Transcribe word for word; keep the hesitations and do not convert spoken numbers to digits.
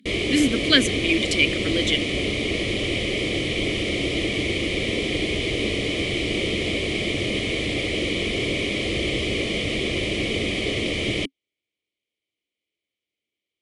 This is the pleasant view to take of religion.